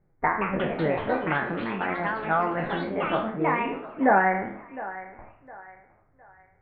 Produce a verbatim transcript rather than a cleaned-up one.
Darf ich das wirklich machen? Meine Frau möchte mir doch nicht. Nein. Nein. Nein.